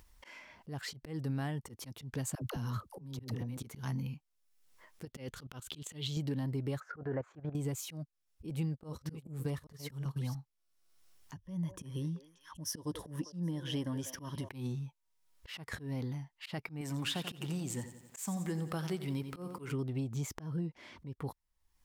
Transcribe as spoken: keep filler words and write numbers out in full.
L'archipel de Malte tient une place à part au milieu de la Méditerranée. Peut-être parce qu'il s'agit de l'un des berceaux de la civilisation et d'une porte ouverte sur l'Orient. À peine atterri, on se retrouve immergé dans l'histoire du pays. Chaque ruelle, chaque maison, chaque église semble nous parler d'une époque aujourd'hui disparue, mais pour